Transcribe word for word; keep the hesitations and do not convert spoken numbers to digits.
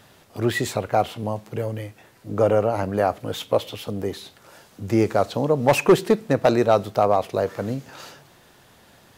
रुसी सरकारसम्म पुर्याउने गरेर हामीले आफ्नो स्पष्ट सन्देश दिएका छौं र मस्को स्थित नेपाली राजदूतावासलाई पनि